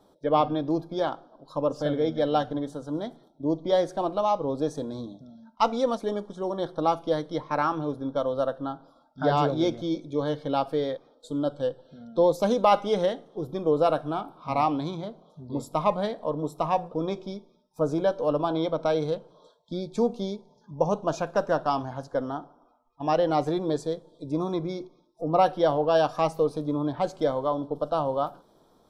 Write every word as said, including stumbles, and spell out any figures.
जब आपने दूध पिया, खबर फैल गई कि अल्लाह के नबी सल्लल्लाहु अलैहि वसल्लम ने दूध पिया, इसका मतलब आप रोज़े से नहीं हैं। अब ये मसले में कुछ लोगों ने इख्तलाफ किया है कि हराम है उस दिन का रोज़ा रखना या ये कि जो है खिलाफे सुन्नत है। तो सही बात यह है उस दिन रोज़ा रखना हराम नहीं है, मुस्तहब है। और मुस्तहब होने की फजीलत उलमा ने ये बताई है कि चूँकि बहुत मशक्क़त का काम है हज करना, हमारे नाजरीन में से जिन्होंने भी उम्रा किया होगा या ख़ास तौर से जिन्होंने हज किया होगा उनको पता होगा